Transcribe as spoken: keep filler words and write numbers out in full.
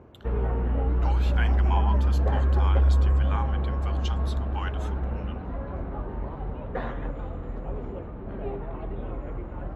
Durch ein gemauertes Portal ist die Villa mit dem Wirtschaftsgebäude verbunden.